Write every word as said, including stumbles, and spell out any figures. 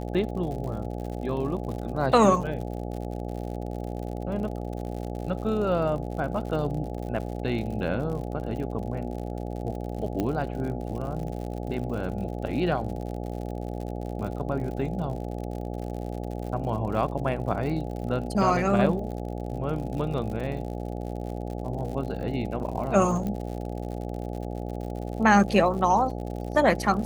tiếp luôn mà vô lúc mà từng livestream đấy. Nói nó nó cứ uh, phải bắt uh, nạp tiền để có thể vô comment một, một buổi livestream của nó đem về một tỷ đồng mà có bao nhiêu tiếng đâu. Xong rồi hồi đó công an phải lên cho báo mới mới ngừng ấy, không không có dễ gì nó bỏ đâu. Ừ. Mà kiểu nó rất là chăm